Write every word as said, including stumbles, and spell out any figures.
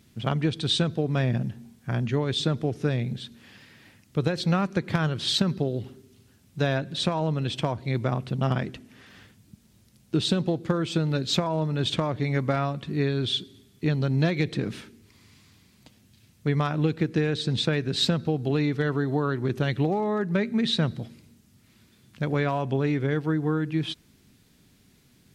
I'm just a simple man. I enjoy simple things. But that's not the kind of simple that Solomon is talking about tonight. The simple person that Solomon is talking about is in the negative. We might look at this and say the simple believe every word. We think, Lord, make me simple. That way I'll believe every word you say.